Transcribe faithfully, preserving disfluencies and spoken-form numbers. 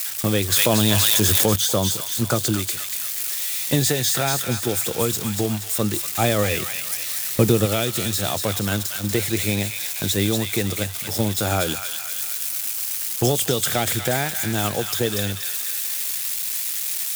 vanwege spanningen tussen protestanten en katholieken. In zijn straat ontplofte ooit een bom van de I R A, waardoor de ruiten in zijn appartement aan dichten gingen en zijn jonge kinderen begonnen te huilen. Rod speelt graag gitaar en na een optreden in